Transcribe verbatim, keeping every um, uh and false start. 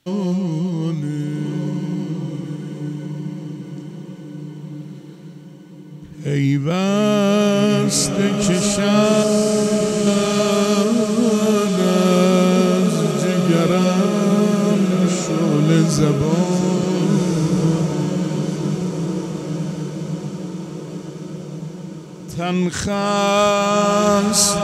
پیوسته کشم از جگرم شعله زبان تنخست